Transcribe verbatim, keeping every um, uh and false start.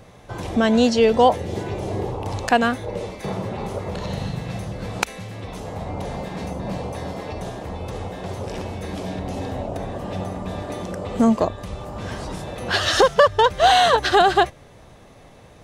まあにじゅうごかな。なんか